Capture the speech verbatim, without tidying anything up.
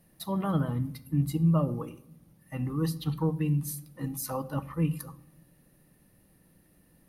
Somaliland in Zimbabwe, and Western Province in South Africa.